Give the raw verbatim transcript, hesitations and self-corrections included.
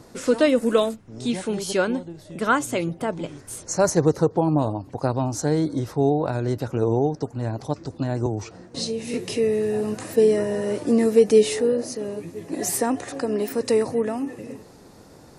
Fauteuil roulant qui fonctionne grâce à une tablette. Ça, c'est votre point mort. Pour avancer, il faut aller vers le haut, tourner à droite, tourner à gauche. J'ai vu qu'on pouvait euh, innover des choses euh, simples comme les fauteuils roulants.